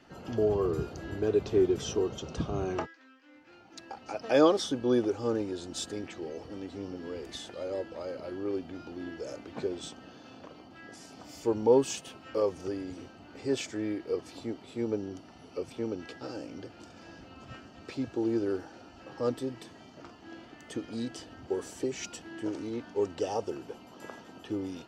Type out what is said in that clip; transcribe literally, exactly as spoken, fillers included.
more meditative sorts of time. I, I honestly believe that hunting is instinctual in the human race. I, I, I really do believe that, because for most of the history of hu human of humankind, people either hunted to eat, or fished to eat, or gathered to eat.